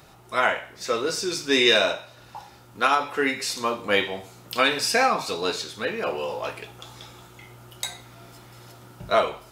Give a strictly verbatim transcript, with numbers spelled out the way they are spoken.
Alright, so this is the uh, Knob Creek Smoked Maple. I mean, it sounds delicious. Maybe I will like it. Oh,